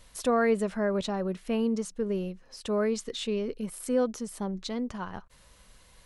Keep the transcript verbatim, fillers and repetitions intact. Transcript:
stories of her which I would fain disbelieve, stories that she is sealed to some Gentile.